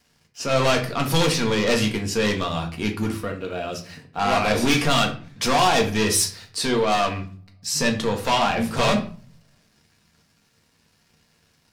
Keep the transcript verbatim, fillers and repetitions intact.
So, like, unfortunately, as you can see, Mark, you're a good friend of ours, uh, right. we can't drive this to um, Centaur five. Con?